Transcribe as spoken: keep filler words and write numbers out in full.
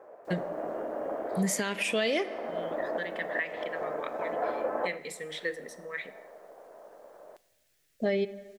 نصعب شوية. مم، اختاري كام حاجة كده مع بعض يعني، كام اسم، مش لازم اسم واحد. طيب